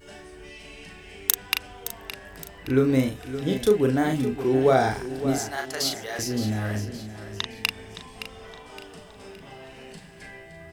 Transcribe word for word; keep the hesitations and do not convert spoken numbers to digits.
Lume, ni Togo na himkuwa ni sinata shibiazi nyinara.